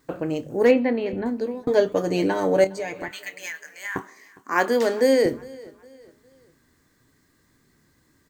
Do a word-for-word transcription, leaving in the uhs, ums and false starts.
நீர். உறைந்த நீர்னா துருவங்கள் பகுதியெல்லாம் உறைஞ்சி பனிக்கட்டியா இருக்கு இல்லையா, அது வந்து